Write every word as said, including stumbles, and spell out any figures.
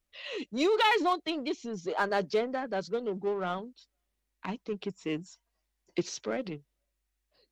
You guys don't think this is an agenda that's going to go round? I think it is. It's spreading.